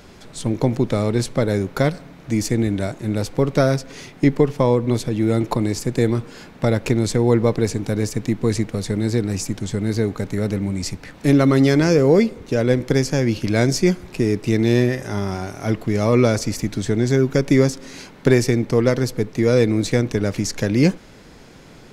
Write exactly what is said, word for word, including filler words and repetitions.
Son computadores para educar, dicen en, la, en las portadas, y por favor nos ayudan con este tema para que no se vuelva a presentar este tipo de situaciones en las instituciones educativas del municipio. En la mañana de hoy ya la empresa de vigilancia que tiene a, al cuidado las instituciones educativas presentó la respectiva denuncia ante la Fiscalía.